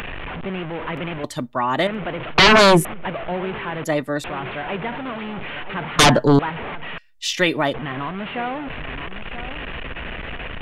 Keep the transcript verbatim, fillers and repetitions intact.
I've been able I've been able to broaden, but it's always I've always had a diverse roster. I definitely have had less straight white men on the show.